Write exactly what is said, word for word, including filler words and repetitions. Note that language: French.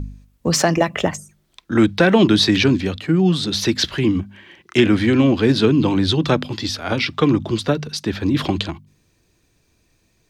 au sein de la classe. Le talent de ces jeunes virtuoses s'exprime et le violon résonne dans les autres apprentissages, comme le constate Stéphanie Franquin.